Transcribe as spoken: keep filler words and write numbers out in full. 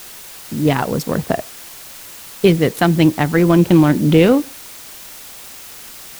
yeah, it was worth it. Is it something everyone can learn to do?